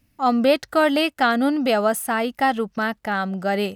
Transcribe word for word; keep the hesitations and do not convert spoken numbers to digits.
अम्बेडकरले कानुन व्यवसायीका रूपमा काम गरे।